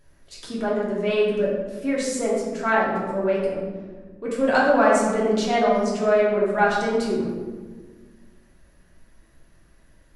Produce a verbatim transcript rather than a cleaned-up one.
to keep under the vague but fierce sense of triumph over Wakem, which would otherwise have been the channel his joy would have rushed into.